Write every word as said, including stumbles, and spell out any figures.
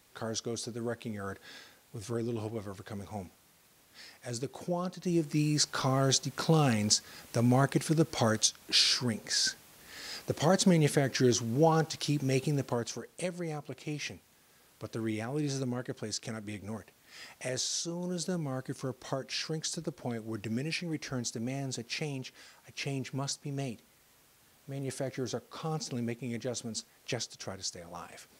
Cars goes to the wrecking yard with very little hope of ever coming home. As the quantity of these cars declines, the market for the parts shrinks. The parts manufacturers want to keep making the parts for every application, but the realities of the marketplace cannot be ignored. As soon as the market for a part shrinks to the point where diminishing returns demands a change, a change must be made. Manufacturers are constantly making adjustments just to try to stay alive.